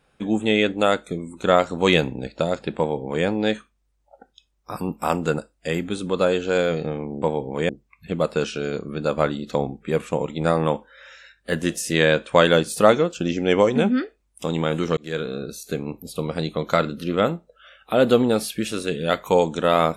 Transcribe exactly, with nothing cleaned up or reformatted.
głównie jednak w grach wojennych, tak? Typowo wojennych. Undead Abyss bodajże, typowo wojennych. Chyba też wydawali tą pierwszą oryginalną edycję Twilight Struggle, czyli Zimnej Wojny. Mm-hmm. Oni mają dużo gier z tym, z tą mechaniką card driven, ale Dominant Species jako gra